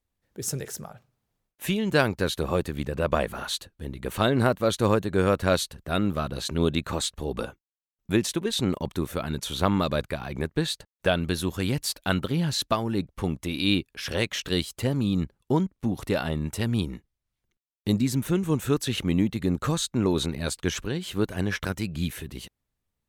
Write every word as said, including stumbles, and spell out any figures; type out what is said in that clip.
Bis zum nächsten Mal. Vielen Dank, dass du heute wieder dabei warst. Wenn dir gefallen hat, was du heute gehört hast, dann war das nur die Kostprobe. Willst du wissen, ob du für eine Zusammenarbeit geeignet bist? Dann besuche jetzt andreasbaulig punkt de Schrägstrich Termin und buch dir einen Termin. In diesem fünfundvierzig-minütigen kostenlosen Erstgespräch wird eine Strategie für dich